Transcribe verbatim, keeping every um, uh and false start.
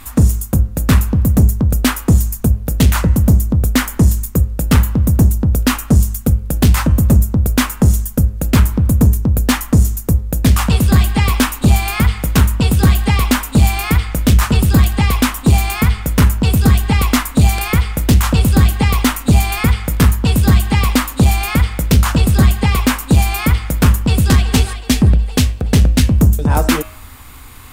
House